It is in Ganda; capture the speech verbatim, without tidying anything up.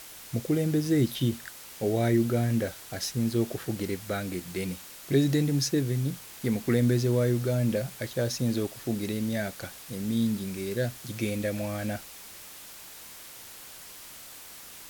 Mukulembeze ki owa Uganda asinze okufugira ebbanga eddene? Pulezidenti Museveni ye mukulembeze wa Uganda akyasinze okufugira emyaka emingi ng'era gigenda mwana.